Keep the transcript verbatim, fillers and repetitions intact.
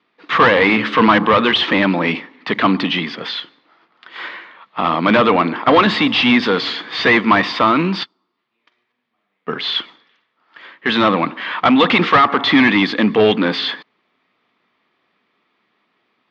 pray for my brother's family to come to Jesus. Um, another one, I want to see Jesus save my sons. Verse. Here's another one. I'm looking for opportunities and boldness